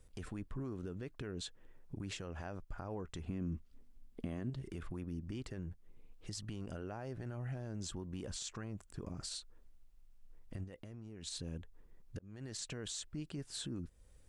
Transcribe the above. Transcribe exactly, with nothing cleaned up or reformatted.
If we prove the victors, we shall have power to him. And if we be beaten, his being alive in our hands will be a strength to us. And the emirs said, The minister speaketh sooth.